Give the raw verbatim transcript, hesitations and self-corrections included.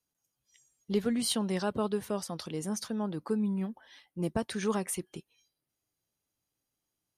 L'évolution des rapports de force entre les instruments de communion n'est pas toujours acceptée.